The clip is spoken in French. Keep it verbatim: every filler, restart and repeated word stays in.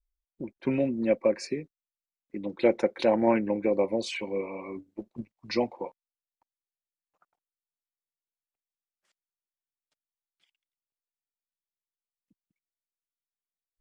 où tout le monde n'y a pas accès. Et donc là, tu as clairement une longueur d'avance sur euh, beaucoup, beaucoup de gens, quoi.